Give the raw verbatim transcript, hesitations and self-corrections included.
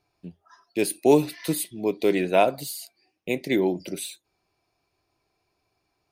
desportos motorizados, entre outros.